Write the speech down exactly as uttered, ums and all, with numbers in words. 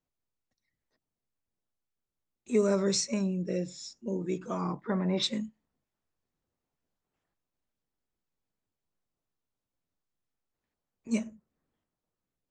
You ever seen this movie called Premonition? Yeah.